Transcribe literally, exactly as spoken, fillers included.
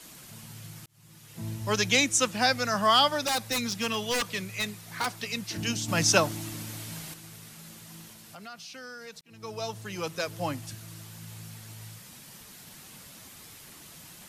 or the gates of heaven, or however that thing's going to look, and, and have to introduce myself. I'm not sure it's going to go well for you at that point.